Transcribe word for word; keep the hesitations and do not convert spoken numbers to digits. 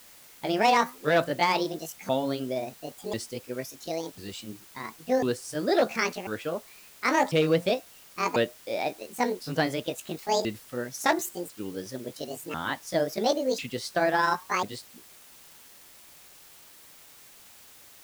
I mean, right off right off the bat, even just calling the, the tenistic Aristotelian position uh, dualist is a little controversial. I'm okay with it, uh, but uh, some sometimes it gets conflated for substance dualism, which it is not. So, so maybe we should just start off by just